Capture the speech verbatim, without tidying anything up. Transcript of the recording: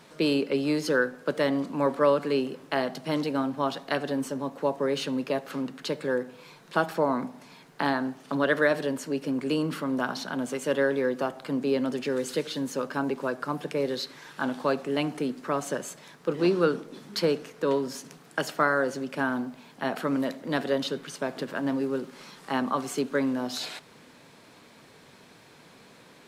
be a user, but then more broadly, uh, depending on what evidence and what cooperation we get from the particular platform, um, and whatever evidence we can glean from that, and as I said earlier, that can be in other jurisdictions, so it can be quite complicated and a quite lengthy process. But we will take those as far as we can uh, from an, an evidential perspective, and then we will um, obviously bring that